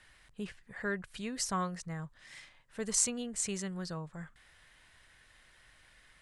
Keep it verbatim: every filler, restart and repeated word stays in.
He f- heard few songs now, for the singing season was over.